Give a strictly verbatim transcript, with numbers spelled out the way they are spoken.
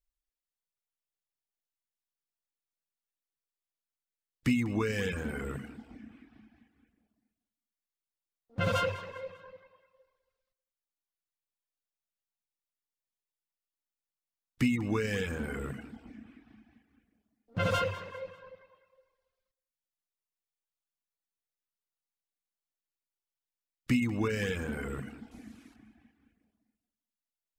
Beware. Beware. Beware.